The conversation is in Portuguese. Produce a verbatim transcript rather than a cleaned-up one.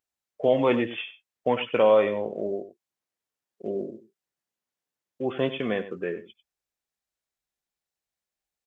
como eles constroem o, o, o sentimento deles.